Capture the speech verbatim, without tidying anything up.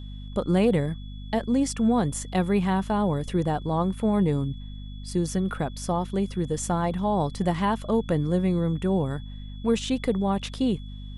But later, at least once every half hour through that long forenoon, Susan crept softly through the side hall to the half-open living room door where she could watch Keith